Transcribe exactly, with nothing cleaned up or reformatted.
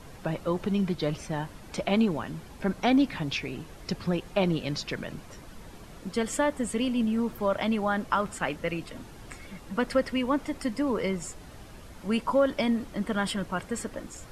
by opening the jalsa to anyone from any country to play any instrument. Jalsat is really new for anyone outside the region. But what we wanted to do is we call in international participants